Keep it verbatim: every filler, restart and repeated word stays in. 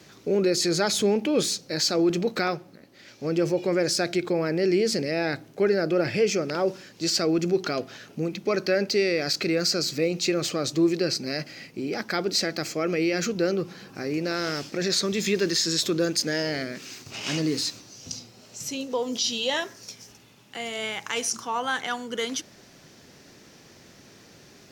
Um desses assuntos é saúde bucal, né? Onde eu vou conversar aqui com a Annelise, né, a coordenadora regional de saúde bucal. Muito importante, as crianças vêm, tiram suas dúvidas, né, e acabam, de certa forma, aí, ajudando aí na projeção de vida desses estudantes, né, Annelise? Sim, bom dia. É, a escola é um grande